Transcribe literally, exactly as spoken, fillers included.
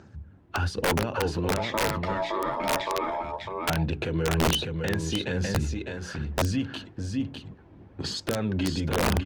as Oga of and the Cameroon N C N C Zeke Zeke stand gidiga.